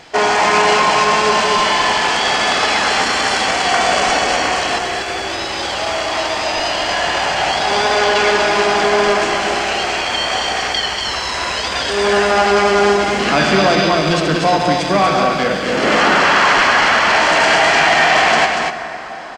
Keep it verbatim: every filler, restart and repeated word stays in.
I feel like one of Mister Palfrey's frogs up here.